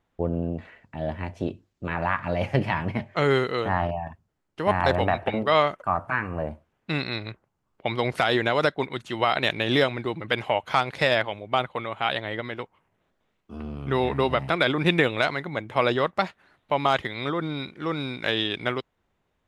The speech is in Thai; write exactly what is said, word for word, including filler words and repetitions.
คุณเออฮาชิมาระอะไรสักอย่างเนี่ยเออเออใช่อะจะใช่ว่าไปผมเป็นแบบเป็นผมก็ก่อตั้งเลยอืมอืมผมสงสัยอยู่นะว่าตระกูลอุจิวะเนี่ยในเรื่องมันดูเหมือนเป็นหอข้างแคของหมู่บ้านโคโนฮะยังไงก็ไม่รู้อืมดูใช่ใช่ดูแบบตั้งแต่รุ่นที่หนึ่งแล้วมันก็เหมือนทรยศปะพอมาถึงรุ่นรุ่นไอ้นารุ